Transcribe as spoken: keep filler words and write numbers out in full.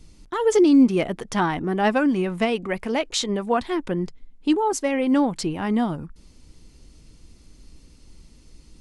I was in India at the time, and I've only a vague recollection of what happened. He was very naughty, I know.